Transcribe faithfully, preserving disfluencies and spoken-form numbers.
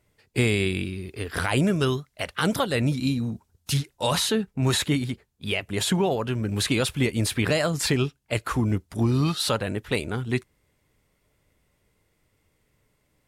øh, regne med, at andre lande i E U, de også måske ja, bliver sure over det, men måske også bliver inspireret til at kunne bryde sådanne planer lidt